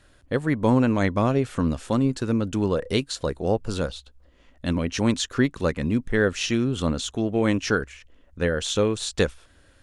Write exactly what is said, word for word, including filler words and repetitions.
Every bone in my body, from the funny to the medulla, aches like all possessed, and my joints creak like a new pair of shoes on a schoolboy in church. They are so stiff.